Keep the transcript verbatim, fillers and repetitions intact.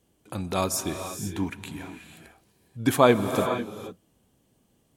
انداز سے دور کیا۔ دفاع مقدم